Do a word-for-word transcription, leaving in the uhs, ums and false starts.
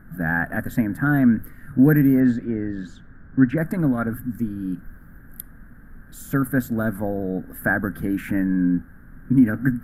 that at the same time, what it is is rejecting a lot of the surface level fabrication, you know,